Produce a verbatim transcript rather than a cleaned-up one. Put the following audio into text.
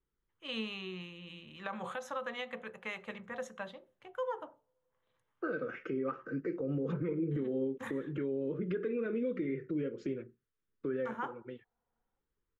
Y la mujer solo tenía que, pre- que, que limpiar ese talle. ¡Qué cómodo! La verdad es que bastante cómodo. Yo, yo, yo tengo un amigo que estudia cocina, estudia Ajá. gastronomía.